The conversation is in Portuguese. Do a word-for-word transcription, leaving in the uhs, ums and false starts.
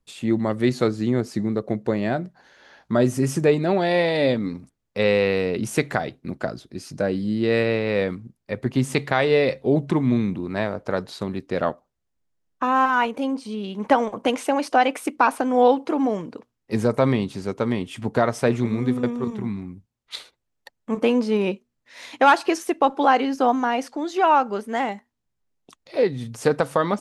Assisti uma vez sozinho, a segunda acompanhado. Mas esse daí não é, é Isekai, no caso. Esse daí é. É porque Isekai é outro mundo, né? A tradução literal. Ah, entendi. Então tem que ser uma história que se passa no outro mundo. Exatamente, exatamente. Tipo, o cara sai de um mundo e vai para outro Hum, mundo. entendi. Eu acho que isso se popularizou mais com os jogos, né? É, de de certa forma,